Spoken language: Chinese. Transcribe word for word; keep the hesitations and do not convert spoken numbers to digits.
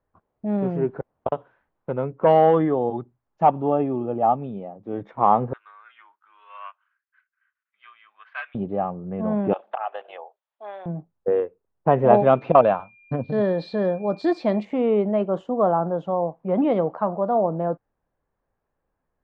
就是嗯可能可能高有差不多有个两米，就是长可能有个有有个三米这样子那种比嗯较大的牛，嗯，对，看起来非我常漂亮。是是，我之前去那个苏格兰的时候，远远有看过，但我没有